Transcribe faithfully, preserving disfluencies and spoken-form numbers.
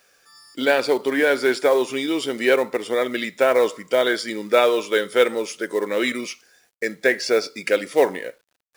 Las autoridades de Estados Unidos enviaron personal militar a hospitales inundados de enfermos de coronavirus en Texas y California.